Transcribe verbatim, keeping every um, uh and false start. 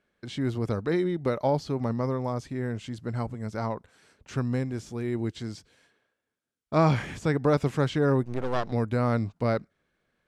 she was with our baby, but also my mother-in-law's here, and she's been helping us out tremendously, which is, uh, it's like a breath of fresh air. We can get a lot more done, but